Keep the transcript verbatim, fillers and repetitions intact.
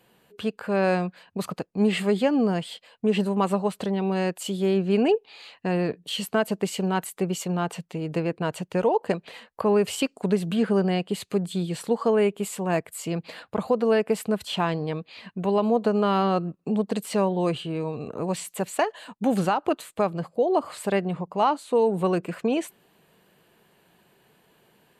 Пік, можна сказати, міжвоєнний, між двома загостреннями цієї війни, шістнадцятий, сімнадцятий, вісімнадцятий, дев'ятнадцятий роки, коли всі кудись бігли на якісь події, слухали якісь лекції, проходили якесь навчання, була мода на нутриціологію. Ось це все був запит в певних колах середнього класу, великих міст.